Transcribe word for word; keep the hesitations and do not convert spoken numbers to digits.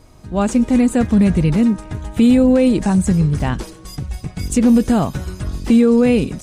워싱턴에서 보내드리는 브이오에이 방송입니다. 지금부터 브이오에이